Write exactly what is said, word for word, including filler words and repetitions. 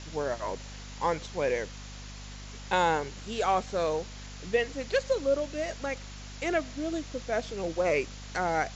world on Twitter. Um, he also vented just a little bit, like in a really professional way, uh,